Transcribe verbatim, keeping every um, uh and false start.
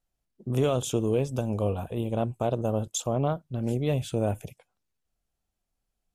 Viu al sud-oest d'Angola i gran part de Botswana, Namíbia i Sud-àfrica.